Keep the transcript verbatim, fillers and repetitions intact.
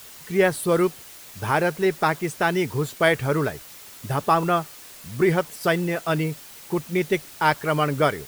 क्रियास्वरूप, भारतले पाकिस्तानी घुसपैठहरूलाई धपाउन बृहत् सैन्य अनि कूटनीतिक आक्रमण गर्यो।